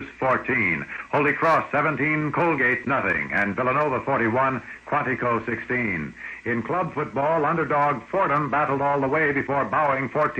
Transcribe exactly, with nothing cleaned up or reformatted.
fourteen, Holy Cross seventeen, Colgate nothing, and Villanova forty-one, Quantico sixteen. In club football, underdog Fordham battled all the way before bowing fourteen.